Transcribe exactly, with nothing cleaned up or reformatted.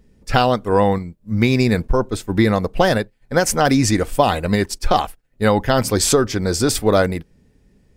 talent, their own meaning and purpose for being on the planet. And that's not easy to find. I mean, it's tough. You know, we're constantly searching, is this what I need?